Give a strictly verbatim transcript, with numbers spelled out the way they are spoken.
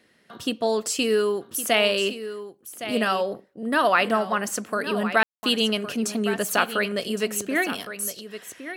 people to people say, to say, you know, no, I don't want to support no, you in breastfeeding and continue the suffering that you've experienced.